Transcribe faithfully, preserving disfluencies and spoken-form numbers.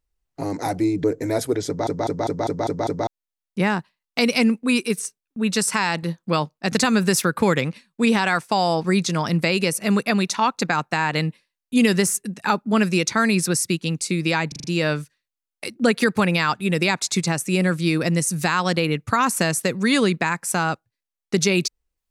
um, I be, but and that's what it's about, about, about, about, about, about, about. Yeah, and and we it's we just had well at the time of this recording, we had our fall regional in Vegas, and we and we talked about that, and you know this uh, one of the attorneys was speaking to the idea of, like you're pointing out, you know, the aptitude test, the interview, and this validated process that really backs up the J